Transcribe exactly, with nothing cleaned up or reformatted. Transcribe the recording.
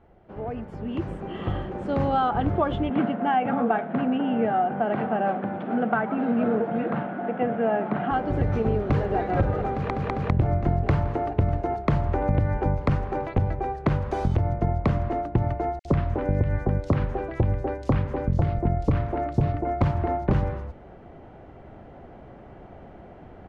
Void sweets. So uh, unfortunately जितना आएगा मैं बैटरी में ही uh, सारा का सारा मतलब बैटरी लूँगी मोस्टली बिकॉज uh, खा तो सकती नहीं उतना ज़्यादा.